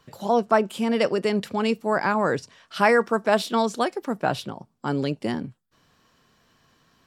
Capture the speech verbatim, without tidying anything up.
Qualified candidate within twenty-four hours. Hire professionals like a professional on LinkedIn.